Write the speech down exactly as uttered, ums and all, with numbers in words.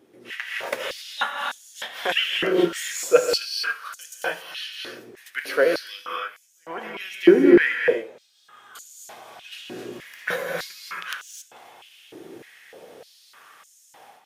Such a betrayal. What are you guys doing to me?